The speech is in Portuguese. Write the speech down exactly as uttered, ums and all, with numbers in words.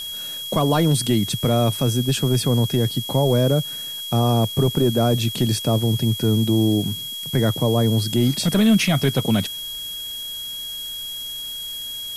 com a Lionsgate para fazer, deixa eu ver se eu anotei aqui qual era a propriedade que eles estavam tentando pegar com a Lionsgate. Mas também não tinha treta com o Netflix.